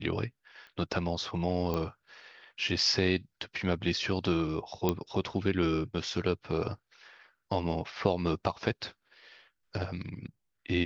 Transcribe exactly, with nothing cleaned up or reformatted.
améliorer. Notamment en ce moment, euh, j'essaie depuis ma blessure de re- retrouver le muscle up euh, en, en forme parfaite. Euh, et